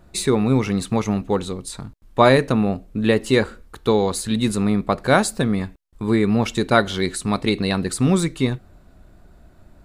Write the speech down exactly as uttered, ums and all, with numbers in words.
все, мы уже не сможем им пользоваться. Поэтому для тех, кто следит за моими подкастами, вы можете также их смотреть на Яндекс.Музыке.